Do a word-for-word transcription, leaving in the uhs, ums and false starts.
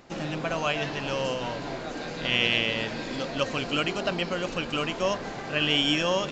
En Paraguay desde lo, eh, lo, lo folclórico también, pero lo folclórico releído